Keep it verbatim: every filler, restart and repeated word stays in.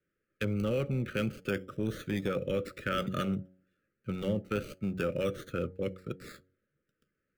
Im Norden grenzt der Großweger Ortskern an, im Nordwesten der Ortsteil Brockwitz.